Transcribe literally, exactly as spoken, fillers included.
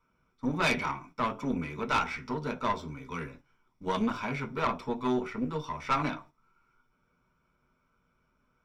从外长到驻美国大使都在告诉美国人，我们还是不要脱钩，什么都好商量。